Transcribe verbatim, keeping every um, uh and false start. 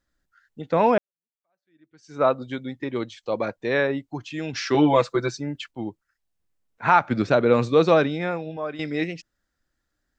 Então é fácil ir pra esses lados de- do interior de Taubaté e curtir um show, umas coisas assim, tipo, rápido, sabe? Era umas duas horinhas, uma horinha e meia, a gente